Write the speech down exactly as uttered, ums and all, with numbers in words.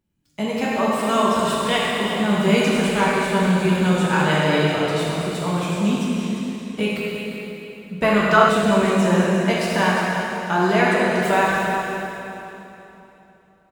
En ik heb ook vooral het gesprek, of het nou beter er sprake is van een diagnose A D H D of autisme of iets anders of niet. Ik ben op dat soort momenten extra alert op de vraag: